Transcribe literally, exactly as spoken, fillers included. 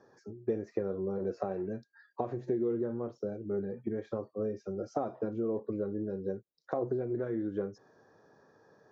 deniz kenarında öyle sahilde. Hafif de gölgen varsa eğer böyle güneşin altında değilsen de saatlerce orada oturacaksın, dinleneceksin. Kalkacaksın, bir daha yüzeceksin.